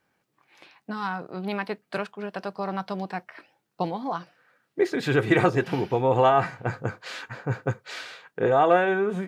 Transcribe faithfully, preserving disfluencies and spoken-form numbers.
No a vnímate trošku, že táto korona tomu tak pomohla? Myslím si, že výrazne tomu pomohla. Ale